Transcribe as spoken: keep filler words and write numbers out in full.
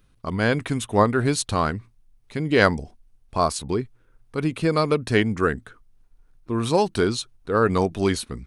A man can squander his time, can gamble, possibly, but he cannot obtain drink. The result is there are no policemen.